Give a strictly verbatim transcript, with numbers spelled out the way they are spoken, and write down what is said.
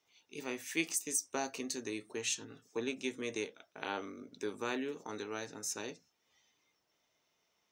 If I fix this back into the equation, will it give me the um, the value on the right hand side?